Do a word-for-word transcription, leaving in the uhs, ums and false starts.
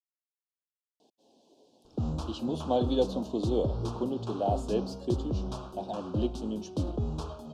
Ich muss mal wieder zum Friseur, bekundete Lars selbstkritisch nach einem Blick in den Spiegel.